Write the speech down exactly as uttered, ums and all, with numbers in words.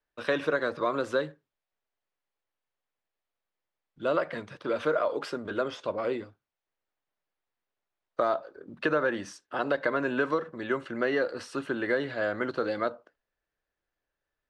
تخيل الفرقة كانت هتبقى عاملة ازاي؟ لا لا، كانت هتبقى فرقة اقسم بالله مش طبيعية. فكده باريس عندك كمان الليفر مليون في المية الصيف اللي جاي هيعملوا تدعيمات.